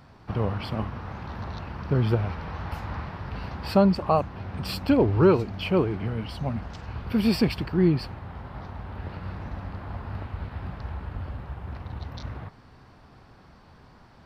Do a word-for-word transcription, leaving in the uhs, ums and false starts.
the door. So there's that. Sun's up. It's still really chilly here this morning. fifty-six degrees.